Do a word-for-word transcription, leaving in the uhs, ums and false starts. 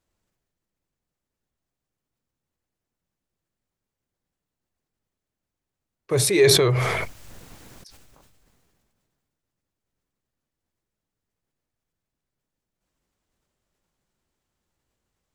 Pues sí, eso.